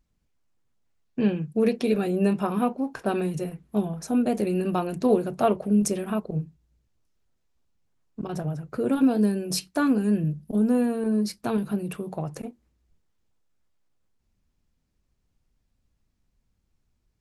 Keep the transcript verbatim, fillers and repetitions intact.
응, 우리끼리만 있는 방 하고, 그 다음에 이제, 어, 선배들 있는 방은 또 우리가 따로 공지를 하고. 맞아, 맞아. 그러면은 식당은 어느 식당을 가는 게 좋을 것 같아?